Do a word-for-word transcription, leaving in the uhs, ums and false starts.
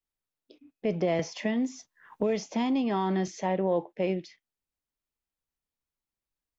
Pedestrians were standing on a sidewalk paved.